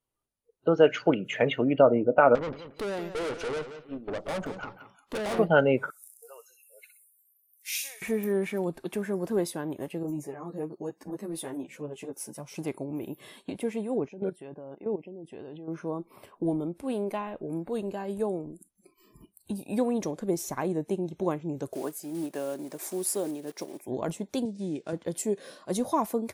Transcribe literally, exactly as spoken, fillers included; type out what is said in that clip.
都在处理全球遇到的一个大的问题。对，我有责任义务来帮助他，帮助他那一刻，觉得我自己能成。是是是是，我就是我特别喜欢你的这个例子，然后特别我我特别喜欢你说的这个词叫世界公民，也就是因为我真的觉得，因为我真的觉得就是说，我们不应该，我们不应该用。用一种特别狭义的定义，不管是你的国籍、你的你的肤色、你的种族，而去定义，而而去而去划分